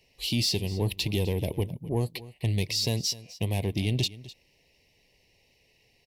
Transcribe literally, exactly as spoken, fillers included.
cohesive and work together, that would work and make sense no matter the industry.